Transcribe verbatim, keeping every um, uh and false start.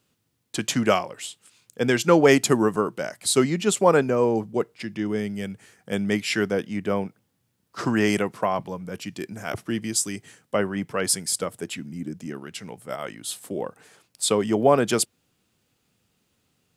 to two dollars. And there's no way to revert back. So you just want to know what you're doing and, and make sure that you don't create a problem that you didn't have previously by repricing stuff that you needed the original values for. So you'll want to just